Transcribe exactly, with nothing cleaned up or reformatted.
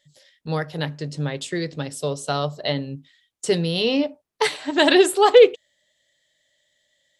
more connected to my truth, my soul self. And to me, that is like